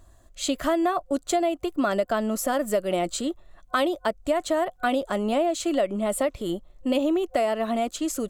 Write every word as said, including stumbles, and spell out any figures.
शीखांना उच्च नैतिक मानकांनुसार जगण्याची आणि अत्याचार आणि अन्यायाशी लढण्यासाठी नेहमी तयार राहण्याची सूचना